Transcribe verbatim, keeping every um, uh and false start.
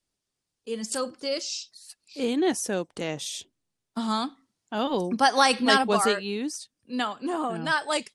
In a soap dish. In a soap dish. Uh-huh. Oh. But like not like, a bar. Was it used? No, no, no, not like